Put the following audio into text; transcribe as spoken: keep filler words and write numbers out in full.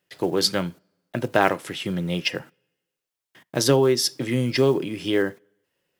practical wisdom, and the battle for human nature. As always, if you enjoy what you hear,